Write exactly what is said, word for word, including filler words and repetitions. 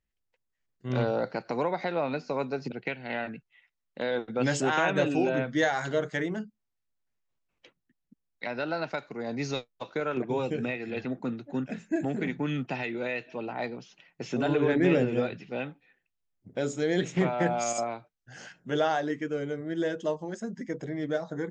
مم. آه كانت تجربه حلوه، انا لسه لغايه دلوقتي فاكرها يعني. آه بس ناس فاهم قاعده فوق ال... بتبيع احجار كريمه. يعني ده اللي انا فاكره، يعني دي الذاكره اللي جوه دماغي دلوقتي، ممكن تكون ممكن يكون تهيؤات ولا حاجه، بس بس ده هو اللي جوه غالبا دماغي يعني. دلوقتي فاهم. بس مين ف اللي- بالعقل كده، مين اللي هيطلع فوق سانت كاترين يبيع احجار